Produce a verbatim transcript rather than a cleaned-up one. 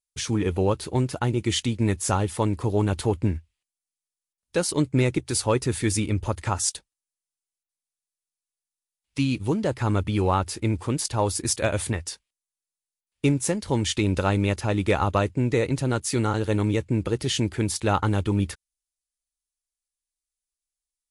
Schul-Award und eine gestiegene Zahl von Corona-Toten. Das und mehr gibt es heute für Sie im Podcast. Die Wunderkammer Bioart im Kunsthaus ist eröffnet. Im Zentrum stehen drei mehrteilige Arbeiten der international renommierten britischen Künstler Anna Doumit